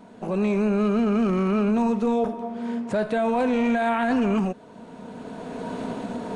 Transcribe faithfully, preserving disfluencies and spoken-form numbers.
النذر فتول عنه